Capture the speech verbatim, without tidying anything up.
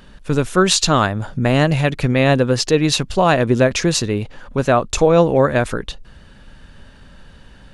For the first time, man had command of a steady supply of electricity without toil or effort.